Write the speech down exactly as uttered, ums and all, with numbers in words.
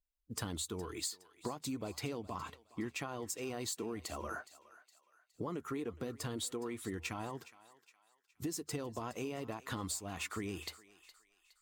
Time Stories, brought to you by Talebot, your child's A I storyteller. Want to create a bedtime story for your child? Visit talebot A I dot com slash create.